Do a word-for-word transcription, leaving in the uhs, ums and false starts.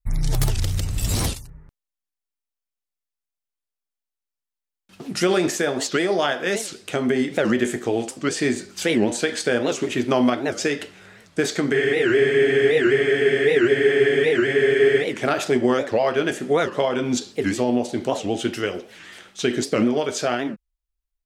Drilling stainless steel like this can be very difficult. This is three one six stainless, which is non-magnetic. This can be, it can actually work cordon. If it work cordons, it is almost impossible to drill. So you can spend a lot of time